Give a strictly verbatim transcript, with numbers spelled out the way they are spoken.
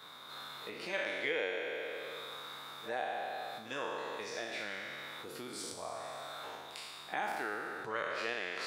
It can't be good. That milk is entering the food supply. After Brett Jennings